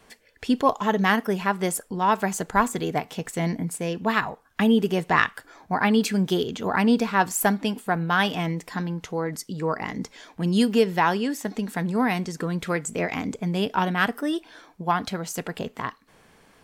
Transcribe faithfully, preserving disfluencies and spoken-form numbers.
people automatically have this law of reciprocity that kicks in and say, wow, I need to give back, or I need to engage, or I need to have something from my end coming towards your end. When you give value, something from your end is going towards their end, and they automatically want to reciprocate that.